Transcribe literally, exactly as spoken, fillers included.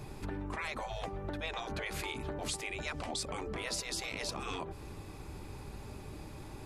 Krijg op twee nul twee vier of stuur 'n e-pos aan b c c s a